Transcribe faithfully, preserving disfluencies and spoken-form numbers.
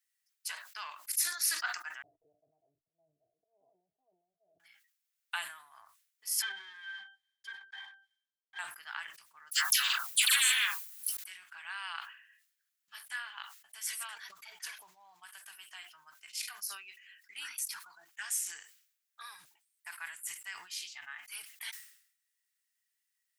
ちょっと普通のスーパーとかではあのそういうランクのあるところとか知ってるから、また私はホットチョコもまた食べたいと思ってる。しかもそういうリンツとかが出す、うん、だから絶対美味しいじゃない？絶対